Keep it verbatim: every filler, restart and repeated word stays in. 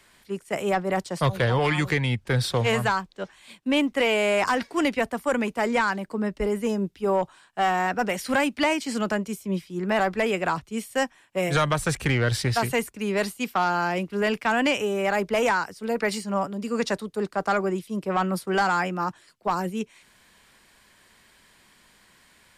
e avere accesso okay, a un all you can eat, insomma. Esatto. Mentre alcune piattaforme italiane, come per esempio eh, vabbè, su Rai Play ci sono tantissimi film, Rai Play è gratis, eh, Bisogna, basta iscriversi basta sì. iscriversi, fa include il canone, e Rai Play ha, su Rai Play ci sono, non dico che c'è tutto il catalogo dei film che vanno sulla Rai, ma quasi.